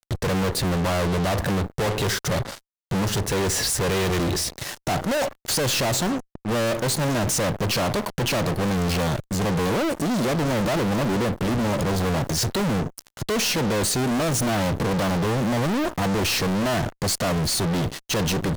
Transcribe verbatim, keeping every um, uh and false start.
підтримується мобайл-додатками поки що, тому що це є сирий реліз. Так, ну, все з часом. Основне це початок, початок вони вже зробили, і я думаю, далі воно буде плідно розвиватися. Тому, хто ще досі не знає про дану новину, або що не поставив собі ChatGPT